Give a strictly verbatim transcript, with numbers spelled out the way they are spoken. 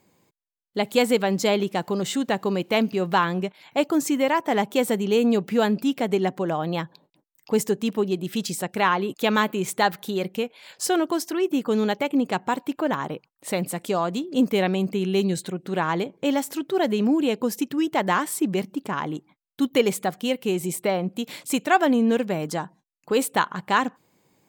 La chiesa evangelica, conosciuta come Tempio Wang, è considerata la chiesa di legno più antica della Polonia. Questo tipo di edifici sacrali, chiamati Stavkirche, sono costruiti con una tecnica particolare, senza chiodi, interamente in legno strutturale, e la struttura dei muri è costituita da assi verticali. Tutte le Stavkirche esistenti si trovano in Norvegia, questa a Karp.